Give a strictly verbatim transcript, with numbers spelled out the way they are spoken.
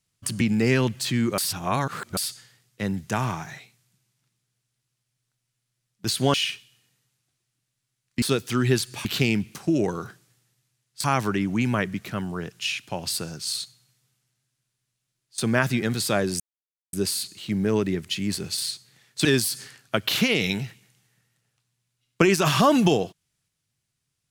to be nailed to a cross and die. This one, so that through his became poor, poverty, we might become rich, Paul says. So Matthew emphasizes this humility of Jesus. So he is a king, but he's a humble